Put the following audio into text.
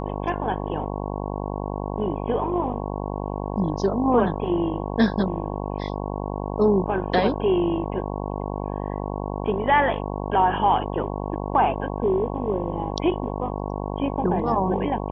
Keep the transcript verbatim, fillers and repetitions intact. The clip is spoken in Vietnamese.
chắc là kiểu nghỉ dưỡng hơn. Nghỉ dưỡng hơn Phượt à? thì ừ, Ừ, còn phượt đấy. thì thực chính ra lại đòi hỏi kiểu sức khỏe các thứ, xong rồi là thích nữa cơ, chứ không Đúng phải là rồi. mỗi là